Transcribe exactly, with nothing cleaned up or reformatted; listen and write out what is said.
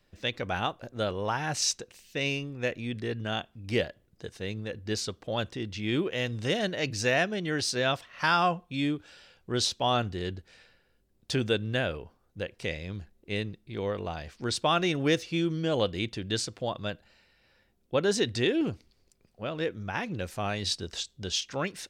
Think about the last thing that you did not get, the thing that disappointed you, and then examine yourself how you responded to the no that came in your life. Responding with humility to disappointment, what does it do? Well, it magnifies the, the strength